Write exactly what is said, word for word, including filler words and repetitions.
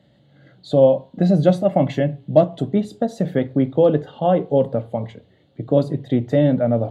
So this is just a function, but to be specific, we call it high order function because it retained another